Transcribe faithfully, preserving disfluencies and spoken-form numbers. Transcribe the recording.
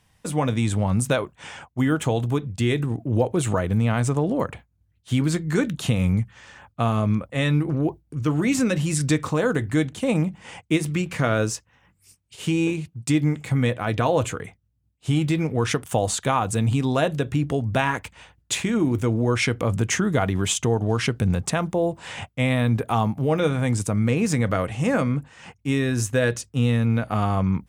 was one of these ones that we were told what did what was right in the eyes of the Lord. He was a good king. Um, and w- the reason that he's declared a good king is because he didn't commit idolatry. He didn't worship false gods, and he led the people back to the worship of the true God. He restored worship in the temple. And um, one of the things that's amazing about him is that in um,